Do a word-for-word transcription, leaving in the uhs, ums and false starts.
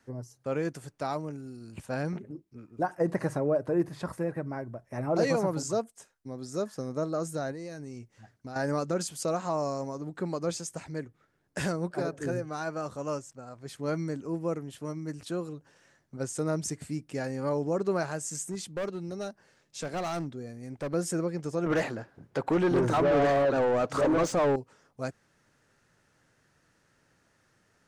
مثلا. طريقته في التعامل، فاهم. لا انت كسواق، طريقه الشخص اللي يركب معاك بقى، يعني هقول لك ايوه، مثلا ما في مره. بالظبط ما بالظبط انا ده اللي قصدي عليه يعني. ما يعني ما اقدرش بصراحة، ما- ممكن ما اقدرش استحمله. ممكن اتخانق معاه بقى، خلاص بقى مش مهم الاوبر، مش مهم الشغل، بس انا امسك فيك يعني. وبرضه ما يحسسنيش برضه ان انا شغال عنده يعني. انت بس دماغك انت طالب رحلة، انت كل اللي انت عامله بالظبط، رحلة ده اللي وهتخلصها و...